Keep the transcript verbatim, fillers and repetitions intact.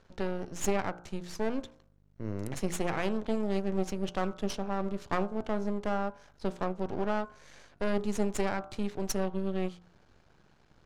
sehr aktiv sind, mhm. sich sehr einbringen, regelmäßige Stammtische haben. Die Frankfurter sind da, also Frankfurt oder, äh, die sind sehr aktiv und sehr rührig.